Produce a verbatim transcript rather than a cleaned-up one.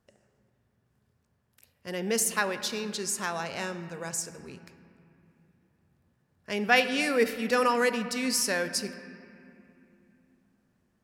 And I miss how it changes how I am the rest of the week. I invite you, if you don't already do so, to